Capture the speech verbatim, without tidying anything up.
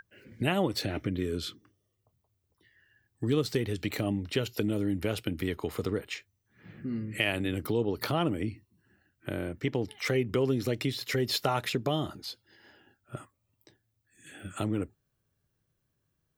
Now what's happened is real estate has become just another investment vehicle for the rich. Hmm. And in a global economy, uh, people trade buildings like they used to trade stocks or bonds. Uh, I'm going to